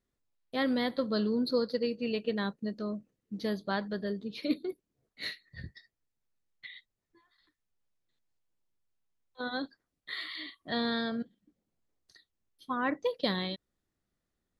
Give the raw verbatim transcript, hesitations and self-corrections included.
यार मैं तो बलून सोच रही थी, लेकिन आपने तो जज्बात बदल दिए। हाँ। अम, फाड़ते क्या है?